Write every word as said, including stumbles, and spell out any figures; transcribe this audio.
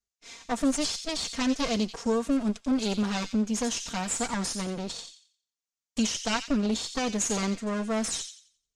Offensichtlich kannte er die Kurven und Unebenheiten dieser Straße auswendig. Die starken Lichter des Land Rovers